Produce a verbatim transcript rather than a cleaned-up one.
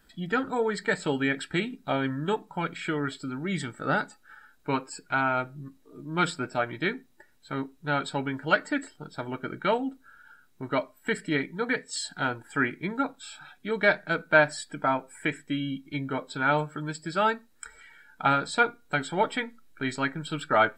You don't always get all the X P. I'm not quite sure as to the reason for that, but um, most of the time you do. So now it's all been collected. Let's have a look at the gold. We've got fifty-eight nuggets and three ingots. You'll get at best about fifty ingots an hour from this design. Uh, so, thanks for watching. Please like and subscribe.